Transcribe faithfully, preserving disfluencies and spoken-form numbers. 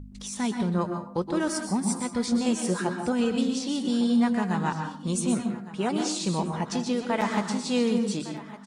キサイトのオトロス・コンスタトシネース・ハット エービーシーディー 中川にせんピアニッシモはちじゅうからはちじゅういち